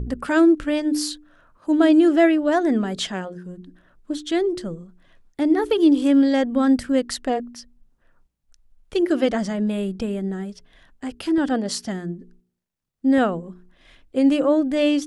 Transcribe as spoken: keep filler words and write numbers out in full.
The Crown Prince, whom I knew very well in my childhood, was gentle, and nothing in him led one to expect. Think of it as I may, day and night, I cannot understand. No, in the old days